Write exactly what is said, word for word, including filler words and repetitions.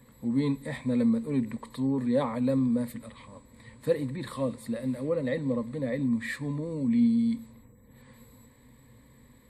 وبين احنا لما نقول الدكتور يعلم ما في الارحام. فرق كبير خالص، لان اولا علم ربنا علم شمولي